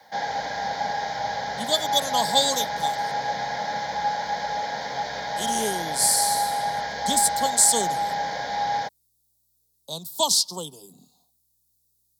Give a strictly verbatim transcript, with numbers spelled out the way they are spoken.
You've ever been in a holding pattern? It is disconcerting and frustrating